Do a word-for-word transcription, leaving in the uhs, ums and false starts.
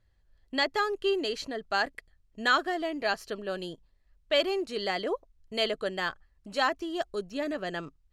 Ntangki national park Nagaland రాష్ట్రంలోని పెరెన్ జిల్లాలో నెలకొన్న జాతీయ ఉద్యానవనం.